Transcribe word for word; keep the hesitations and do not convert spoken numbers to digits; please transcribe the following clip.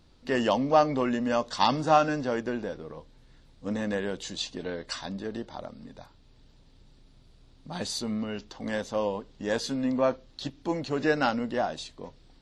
영광 돌리며 감사하는 저희들 되도록 은혜 내려 주시기를 간절히 바랍니다. 말씀을 통해서 예수님과 기쁜 교제 나누게 하시고